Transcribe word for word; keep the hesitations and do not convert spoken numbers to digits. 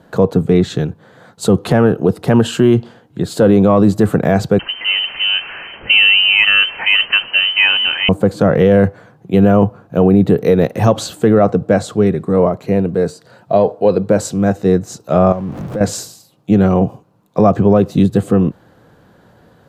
cultivation. So chem with chemistry, you're studying all these different aspects. Affects our air, you know, and we need to, and it helps figure out the best way to grow our cannabis, uh, or the best methods, um, best, you know, a lot of people like to use different